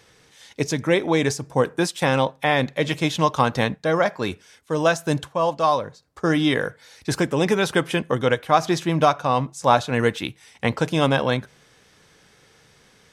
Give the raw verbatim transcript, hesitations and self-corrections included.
It's a great way to support this channel and educational content directly for less than twelve dollars per year. Just click the link in the description or go to curiositystream dot com slash Tony Ritchie. And clicking on that link